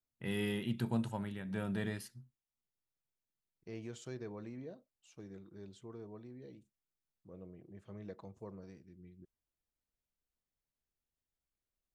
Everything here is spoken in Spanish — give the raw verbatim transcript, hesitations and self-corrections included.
Eh, ¿y tú con tu familia? ¿De dónde eres? Eh, yo soy de Bolivia, soy del, del sur de Bolivia y, bueno, mi, mi familia conforma de, de mi